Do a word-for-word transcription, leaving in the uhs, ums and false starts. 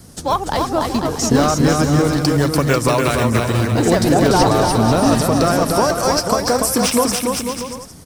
brauchen eigentlich noch vieles. Ja, mir sind nur die Dinge von der Sauna hängen geblieben. Und die wir schlafen, ne? Also von daher freut euch, kommt ganz zum Schluss.